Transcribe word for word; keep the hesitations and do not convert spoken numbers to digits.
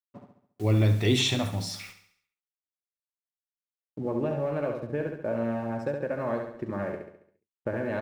ولا تعيش هنا في مصر؟ والله وانا لو سافرت انا هسافر انا وعيلتي معايا، فاهم يعني.